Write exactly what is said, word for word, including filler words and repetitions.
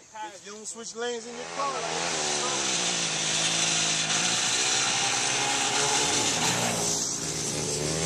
You don't switch lanes in your car like that.